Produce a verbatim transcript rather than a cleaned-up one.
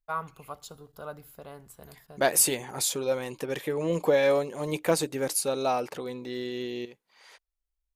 campo faccia tutta la differenza, in Beh, effetti. sì, assolutamente, perché comunque ogni, ogni caso è diverso dall'altro, quindi